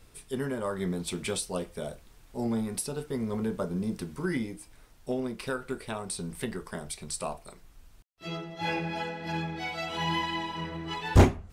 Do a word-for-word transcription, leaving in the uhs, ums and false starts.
Internet arguments are just like that, only instead of being limited by the need to breathe, only character counts and finger cramps can stop them.